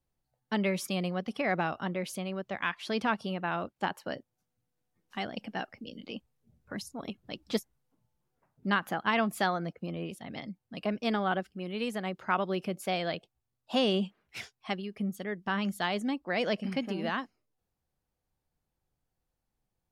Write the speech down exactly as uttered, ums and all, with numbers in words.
understanding what they care about, understanding what they're actually talking about. That's what I like about Community, personally. Like, just not sell. I don't sell in the communities I'm in. Like, I'm in a lot of communities, and I probably could say, like, hey, have you considered buying Seismic? Right? Like, I could mm-hmm. do that.